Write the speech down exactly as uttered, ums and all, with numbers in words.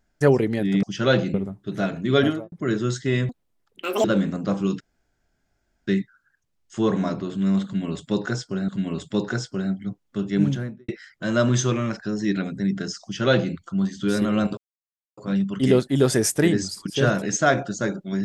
ese aburrimiento, Sí, escúchalo allí, ¿verdad? total. Igual yo, por eso es que también tanta fruta de formatos nuevos como los podcasts, por ejemplo, como los podcasts, por ejemplo, porque mucha Mm, gente anda muy solo en las casas y realmente necesita escuchar a alguien, como si estuvieran sí. hablando con alguien, Y porque los, y los quieres streams, escuchar. ¿cierto? Exacto, exacto, como